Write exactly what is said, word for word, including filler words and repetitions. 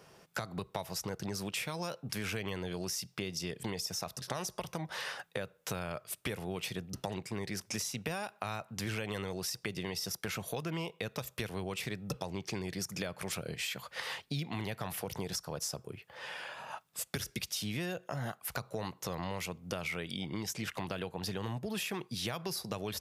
Как бы пафосно это ни звучало, движение на велосипеде вместе с автотранспортом – это в первую очередь дополнительный риск для себя, а движение на велосипеде вместе с пешеходами – это в первую очередь дополнительный риск для окружающих. И мне комфортнее рисковать собой. В перспективе, в каком-то, может, даже и не слишком далеком зеленом будущем, я бы с удовольствием